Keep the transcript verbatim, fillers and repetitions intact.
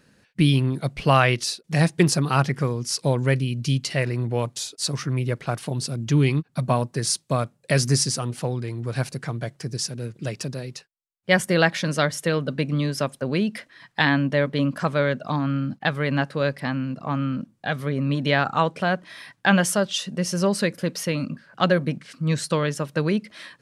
being applied. There have been some articles already detailing what social media platforms are doing about this, but as this is unfolding, we'll have to come back to this at a later date. Yes, the elections are still the big news of the week, and they're being covered on every network and on every media outlet. And as such, this is also eclipsing other big news stories of the week.